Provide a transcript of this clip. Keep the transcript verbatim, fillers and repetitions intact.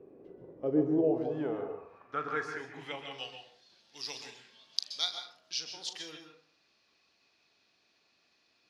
Avez-vous envie euh, d'adresser au gouvernement aujourd'hui? Bah, je pense que